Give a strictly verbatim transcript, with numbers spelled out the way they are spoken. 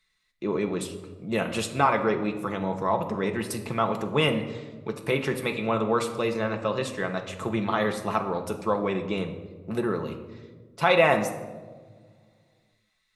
it, it was, you know, just not a great week for him overall. But the Raiders did come out with the win, with the Patriots making one of the worst plays in N F L history on that Jacoby Myers lateral to throw away the game, literally. Tight ends.